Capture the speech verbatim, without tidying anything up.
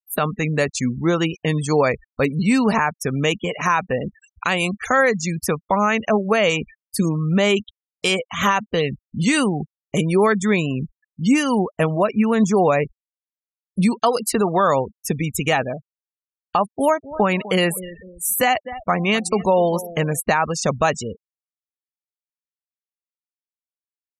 something that you really enjoy, but you have to make it happen. I encourage you to find a way to make it happen. You and your dream, you and what you enjoy, you owe it to the world to be together. A fourth point is set financial goals and establish a budget.